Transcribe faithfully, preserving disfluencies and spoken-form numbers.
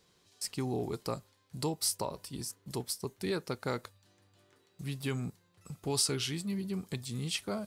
скиллов. Это допстат. Есть допстаты, это как видим посох жизни, видим единичка